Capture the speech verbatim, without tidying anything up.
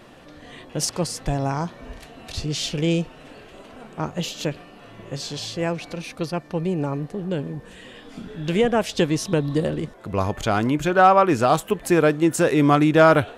z kostela přišli a ještě, ještě já už trošku zapomínám, to nevím. Dvě návštěvy jsme měli. K blahopřání předávali zástupci radnice i malý dar.